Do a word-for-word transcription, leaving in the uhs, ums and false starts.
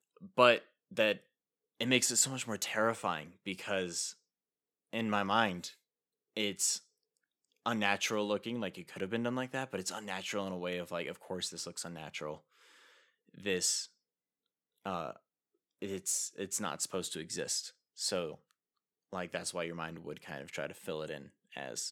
but that it makes it so much more terrifying because in my mind, it's unnatural looking, like it could have been done like that, but it's unnatural in a way of like, of course this looks unnatural. This, uh, it's, it's not supposed to exist. So like, that's why your mind would kind of try to fill it in as